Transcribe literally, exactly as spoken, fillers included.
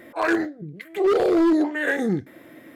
I'm drowning!